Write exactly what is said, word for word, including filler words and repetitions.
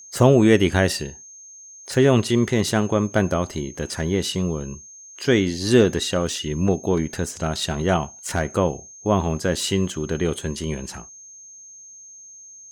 从五月底开始，车用晶片相关半导体的产业新闻最热的消息莫过于特斯拉想要采购万宏在新竹的六寸晶圆厂。